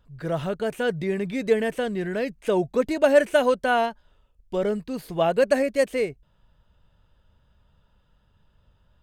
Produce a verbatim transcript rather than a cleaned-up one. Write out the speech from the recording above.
ग्राहकाचा देणगी देण्याचा निर्णय चौकटीबाहेरचा होता, परंतु स्वागत आहे त्याचे.